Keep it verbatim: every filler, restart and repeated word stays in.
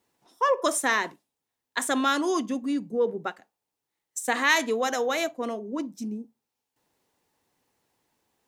holko saabi asamanu o jogui goobu baka sahaji waɗa waya kono wojjini